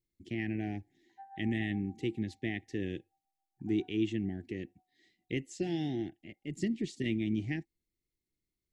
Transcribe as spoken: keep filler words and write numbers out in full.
Canada, and then taking us back to the Asian market. It's uh, it's interesting, and you have